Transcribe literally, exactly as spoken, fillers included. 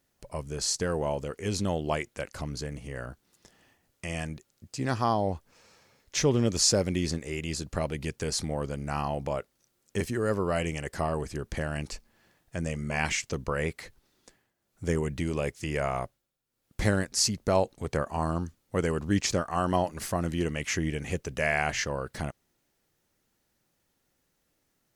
of this stairwell. There is no light that comes in here. And do you know how children of the seventies and eighties would probably get this more than now, but if you were ever riding in a car with your parent and they mashed the brake, they would do like the uh, parent seatbelt with their arm, where they would reach their arm out in front of you to make sure you didn't hit the dash or kind of